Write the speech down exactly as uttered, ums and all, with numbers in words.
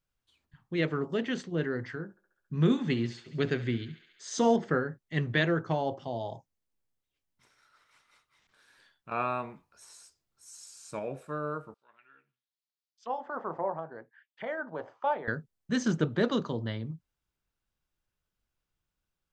We have religious literature, movies with a V, sulfur, and Better Call Paul. Um, s- sulfur for four hundred. Sulfur for four hundred. Paired with fire, this is the biblical name